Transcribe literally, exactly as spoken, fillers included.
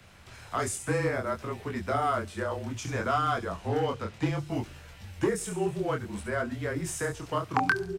A espera, a tranquilidade, o itinerário, a rota, tempo desse novo ônibus, né? A linha I sete quatro um.